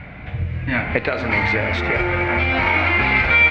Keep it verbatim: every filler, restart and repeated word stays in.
Yeah. It doesn't exist. Yeah.